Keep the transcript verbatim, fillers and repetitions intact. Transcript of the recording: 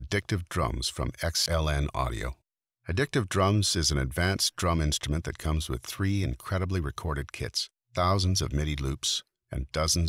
Addictive Drums from X L N Audio. Addictive Drums is an advanced drum instrument that comes with three incredibly recorded kits, thousands of MIDI loops, and dozens